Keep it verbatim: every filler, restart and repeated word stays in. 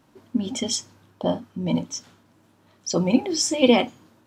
meters per minute. So meaning to say that